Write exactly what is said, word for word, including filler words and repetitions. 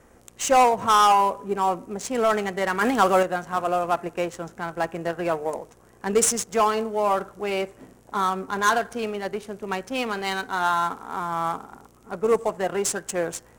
show how, you know, machine learning and data mining algorithms have a lot of applications kind of like in the real world. And this is joint work with um, another team in addition to my team, and then uh, uh, a group of the researchers